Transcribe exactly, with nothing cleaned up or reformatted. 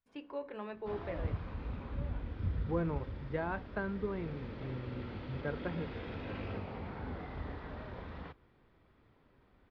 chico que no me puedo perder. Bueno, ya estando en, en, en Cartagena,